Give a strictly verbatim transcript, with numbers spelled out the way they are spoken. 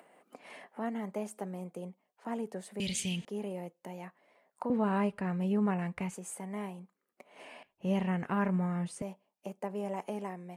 Vanhan testamentin valitusvirsien kirjoittaja kuvaa aikaamme Jumalan käsissä näin. Herran armoa on se, että vielä elämme